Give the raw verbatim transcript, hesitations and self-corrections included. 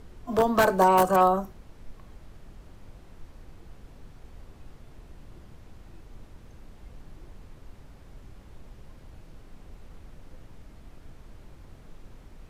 bombardata.